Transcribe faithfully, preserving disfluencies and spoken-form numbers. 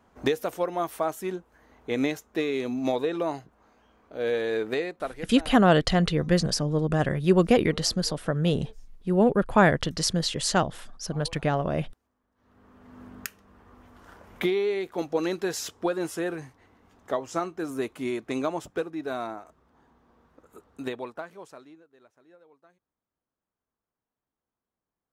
De esta forma fácil, en este modelo eh, de tarjeta. If you cannot attend to your business a little better, you will get your dismissal from me. You won't require to dismiss yourself, said Mister Galloway. ¿Qué componentes pueden ser causantes de que tengamos pérdida de voltaje o salida de la salida de voltaje?